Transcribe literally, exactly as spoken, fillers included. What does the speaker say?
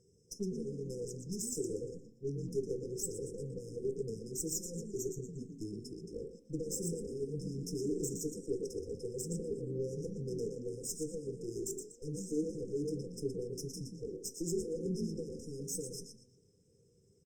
Two animals used to live when we did them ourselves, and now with the nervous system is a complete game changer. The best thing about Iron B two is it's such a perfect organism for anyone and they live last for five days and full coverage in up to one to two coats. Visit Iron B dot com slash